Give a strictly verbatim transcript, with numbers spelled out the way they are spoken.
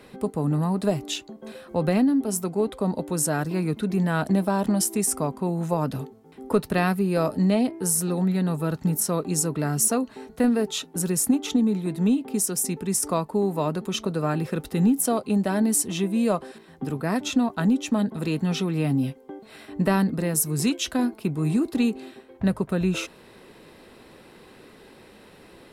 popolnoma odveč. Obenem pa z dogodkom opozarjajo tudi na nevarnosti skokov v vodo. Kot pravijo, ne z zlomljeno vrtnico iz oglasov, temveč z resničnimi ljudmi, ki so si pri skoku v vodo poškodovali hrbtenico in danes živijo drugačno, a nič manj vredno življenje. Dan brez vozička, ki bo jutri na kopališču.